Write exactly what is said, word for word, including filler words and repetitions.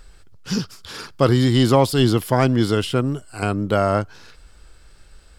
But he, he's also he's a fine musician, and uh,